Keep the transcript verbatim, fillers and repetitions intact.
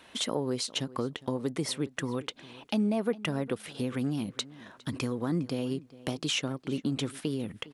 She always chuckled over this retort and never tired of hearing it, until one day Betty sharply interfered.